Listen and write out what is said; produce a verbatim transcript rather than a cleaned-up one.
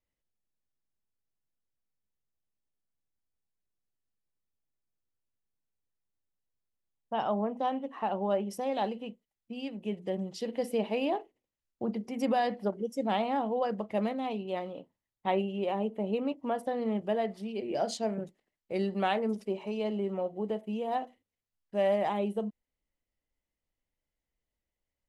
لا، هو انت عندك حق، هو يسهل عليكي كتير جدا شركة سياحية، وتبتدي بقى تظبطي معاها. هو يبقى كمان هي يعني هي هيفهمك مثلا ان البلد دي ايه اشهر المعالم السياحية اللي موجودة فيها، فهيظبط